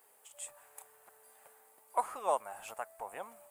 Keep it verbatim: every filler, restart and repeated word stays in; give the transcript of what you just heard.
ochronę, że tak powiem.